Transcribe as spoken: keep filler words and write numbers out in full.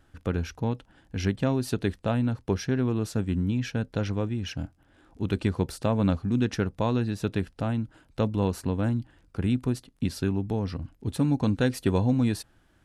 перешкод, життя у святих тайнах поширювалося вільніше та жвавіше. У таких обставинах люди черпали зі святих тайн та благословень кріпость і силу Божу. У цьому контексті вагомою